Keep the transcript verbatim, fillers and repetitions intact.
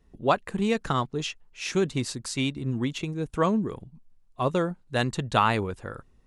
What could he accomplish should he succeed in reaching the throne room, other than to die with her?